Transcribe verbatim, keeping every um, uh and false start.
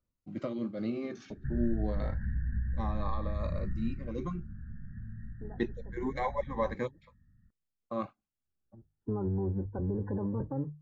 بتاخدوا البانيه تحطوه آه، على على دقيق غالبا. لا بتتبلوه بتتبله. الأول وبعد كده بتحط. اه. مظبوط، بتتبله كده ببصل